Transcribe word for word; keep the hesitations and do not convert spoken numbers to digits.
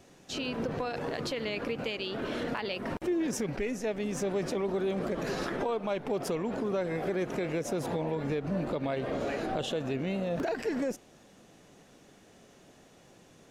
Și după acele criterii aleg. Venit în pensie, am venit să văd ce locuri de muncă. Ori mai pot să lucru, dacă cred că găsesc un loc de muncă mai așa de mine. Dacă găsesc